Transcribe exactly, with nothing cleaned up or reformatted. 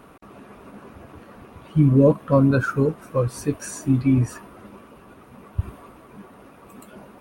He worked on the show for six series.